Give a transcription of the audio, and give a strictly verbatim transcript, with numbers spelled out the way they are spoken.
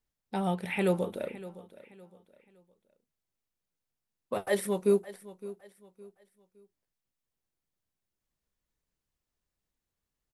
اه كان حلو برضه قوي. والف مبروك.